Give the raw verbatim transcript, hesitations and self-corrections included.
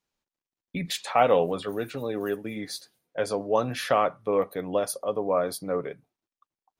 Each title was originally released as a one-shot book unless otherwise noted.